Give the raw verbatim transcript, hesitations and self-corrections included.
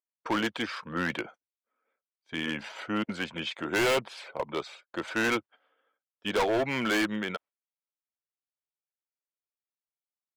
politisch müde. Sie fühlen sich nicht gehört, haben das Gefühl, die da oben leben in